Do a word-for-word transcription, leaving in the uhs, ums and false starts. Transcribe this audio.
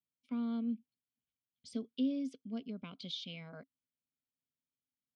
from. So, is what you're about to share